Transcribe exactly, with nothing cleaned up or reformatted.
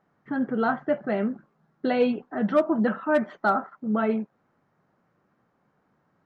Listen to Last F M, play A Drop of the Hard Stuff by